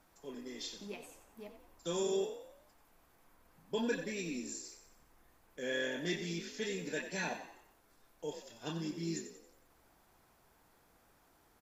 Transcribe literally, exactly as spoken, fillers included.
pollination. Yes. Yep. So bumblebees uh, maybe filling the gap of honeybees